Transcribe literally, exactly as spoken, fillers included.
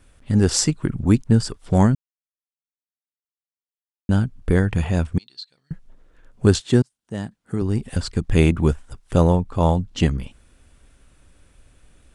And the secret weakness of Florence, not bear to have me discover, was just that early escapade with the fellow called Jimmy.